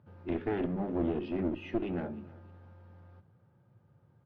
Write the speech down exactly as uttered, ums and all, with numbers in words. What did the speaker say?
et réellement voyagé au Suriname.